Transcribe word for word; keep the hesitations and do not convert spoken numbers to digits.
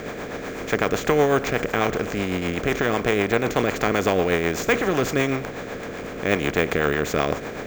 Check out the store, check out the Patreon page, and until next time, as always, thank you for listening, and you take care of yourself.